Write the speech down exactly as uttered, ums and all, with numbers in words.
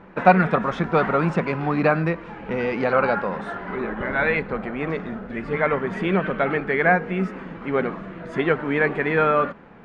Estar en nuestro proyecto de provincia, que es muy grande eh, y alberga a todos. Voy a aclarar esto, que viene, le llega a los vecinos totalmente gratis, y bueno, si ellos que hubieran querido